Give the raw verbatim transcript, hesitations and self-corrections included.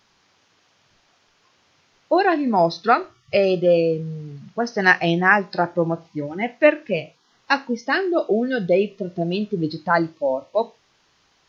Ora vi mostro, ed è, questa è, una, è un'altra promozione, perché acquistando uno dei trattamenti vegetali corpo